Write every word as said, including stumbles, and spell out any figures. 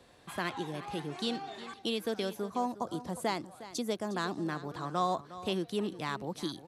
三亿的退休金。因为做掉资方恶意脱产，真侪工人唔那无头路，退休金也无去。